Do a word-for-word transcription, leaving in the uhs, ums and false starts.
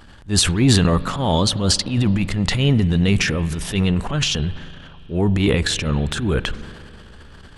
This reason or cause must either be contained in the nature of the thing in question, or be external to it.